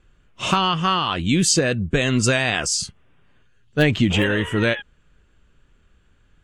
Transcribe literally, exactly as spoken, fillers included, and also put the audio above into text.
Ha ha, you said Ben's ass. Thank you, Jerry, for that.